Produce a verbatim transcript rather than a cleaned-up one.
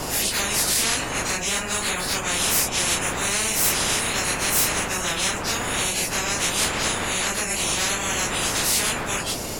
fiscal y social, entendiendo que nuestro país eh, no puede seguir la tendencia de endeudamiento eh, que estaba teniendo eh, antes de que llegáramos a la administración, porque